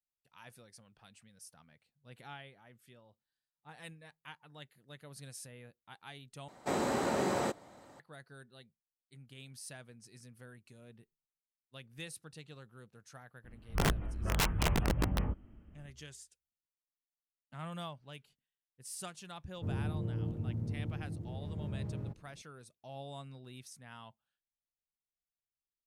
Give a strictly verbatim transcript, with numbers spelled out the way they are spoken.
I feel like someone punched me in the stomach. Like I, I feel, I, and I, like, like I was gonna say, I, I don't. Track record like in game sevens isn't very good. Like this particular group, their track record in game sevens is, and I just, I don't know. Like it's such an uphill battle now, and like Tampa has all the momentum. The pressure is all on the Leafs now.